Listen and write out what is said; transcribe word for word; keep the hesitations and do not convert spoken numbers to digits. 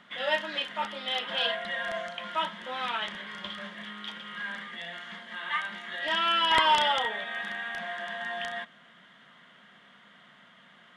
Go away from me, fucking Murky. Fuck on. No!